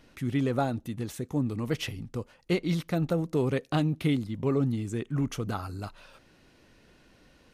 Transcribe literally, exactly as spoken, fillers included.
più rilevanti del secondo Novecento è il cantautore anch'egli bolognese Lucio Dalla.